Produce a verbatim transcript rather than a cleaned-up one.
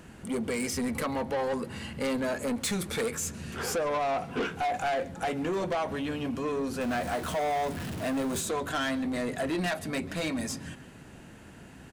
your base, and you come up all in uh, in toothpicks. So uh, I, I I knew about Reunion Blues, and I, I called, and they were so kind to me. I, I didn't have to make payments.